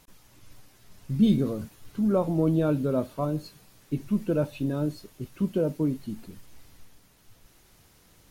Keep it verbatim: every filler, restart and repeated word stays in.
Bigre, tout l'art monial de la France, et toute la finance et toute la politique.